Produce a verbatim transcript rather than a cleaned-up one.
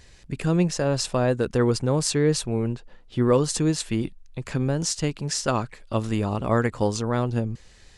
Becoming satisfied that there was no serious wound, he rose to his feet, and commenced taking stock of the odd articles around him.